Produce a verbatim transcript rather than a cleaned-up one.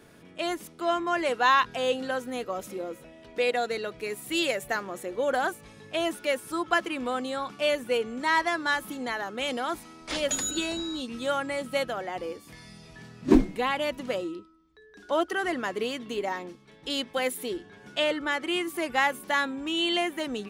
es cómo le va en los negocios. Pero de lo que sí estamos seguros es que su patrimonio es de nada más y nada menos que cien millones de dólares. Gareth Bale. Otro del Madrid dirán, y pues sí, el Madrid se gasta miles de millones